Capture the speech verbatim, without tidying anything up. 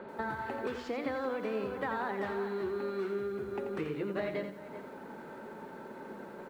ഇശലോടെ താളം പെരുമ്പട